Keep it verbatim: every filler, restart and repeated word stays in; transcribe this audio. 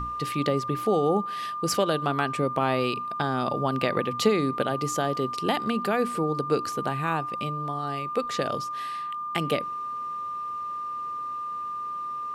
a few days before was followed my mantra by uh, one, get rid of two. But I decided, let me go through all the books that I have in my bookshelves and get